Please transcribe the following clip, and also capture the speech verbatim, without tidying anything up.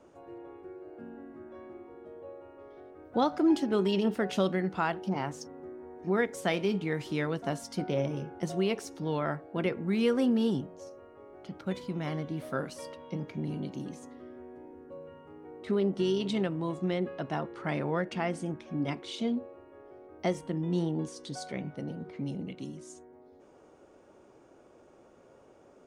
Welcome to the Leading for Children podcast. We're excited you're here with us today as we explore what it really means to put humanity first in communities, to engage in a movement about prioritizing connection as the means to strengthening communities.